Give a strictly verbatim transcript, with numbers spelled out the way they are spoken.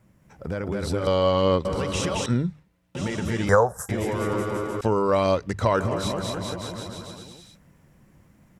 that it was uh, Blake Shelton made a video for for uh, the Cardinals.